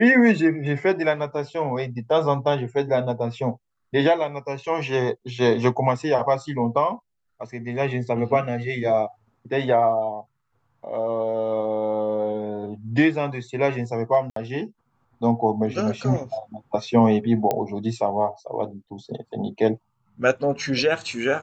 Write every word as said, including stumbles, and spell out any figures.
Oui, oui, j'ai j'ai fait de la natation. Oui, de temps en temps, je fais de la natation. Déjà, la natation, j'ai j'ai- j'ai commencé il n'y a pas si longtemps, parce que déjà, je ne savais pas Mhm. nager il y a, peut-être il y a euh, deux ans de cela, je ne savais pas nager. Donc, euh, ben, je me suis mis D'accord. à la natation et puis, bon, aujourd'hui, ça va, ça va du tout, c'est c'est nickel. Maintenant, tu gères, tu gères.